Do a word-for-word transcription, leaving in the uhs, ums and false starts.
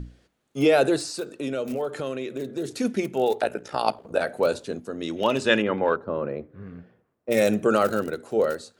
Yeah, there's, you know, Morricone. There, there's two people at the top of that question for me. One is Ennio Morricone, mm. and Bernard Herrmann, of course.